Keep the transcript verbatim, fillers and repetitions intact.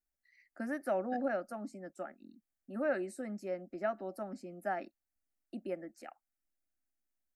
可是走路会有重心的转移，你会有一瞬间比较多重心在一边的脚。